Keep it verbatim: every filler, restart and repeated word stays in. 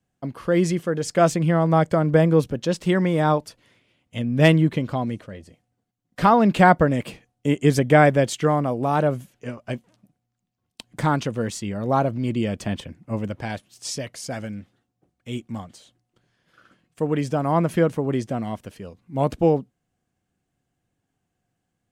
I'm crazy for discussing here on Locked On Bengals, but just hear me out, and then you can call me crazy. Colin Kaepernick is a guy that's drawn a lot of uh, controversy or a lot of media attention over the past six, seven, eight months for what he's done on the field, for what he's done off the field. Multiple